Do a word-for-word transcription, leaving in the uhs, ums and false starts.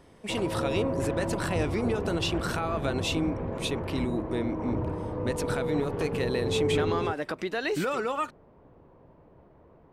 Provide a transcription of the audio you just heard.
שנבחרים זה בעצם חייבים להיות אנשים חרה ואנשים שהם כאילו בעצם חייבים להיות כאלה אנשים שהמעמד הקפיטליסטי. לא, לא רק